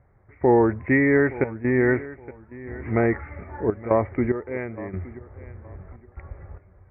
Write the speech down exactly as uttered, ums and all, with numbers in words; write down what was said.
for years and years makes or does to your engine.